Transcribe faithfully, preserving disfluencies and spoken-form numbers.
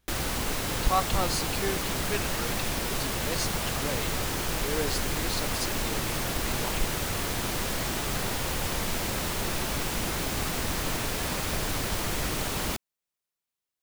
Tata's security credit rating is investment grade, whereas the new subsidiary is not.